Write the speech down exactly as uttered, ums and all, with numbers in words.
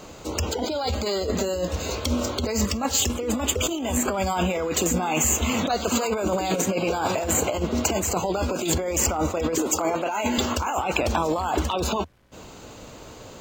I feel like the, the there's much there's much penis going on here, which is nice. But the flavor of the lamb is maybe not as and tends to hold up with these very strong flavors that's going on. But I I like it a lot. I was hoping.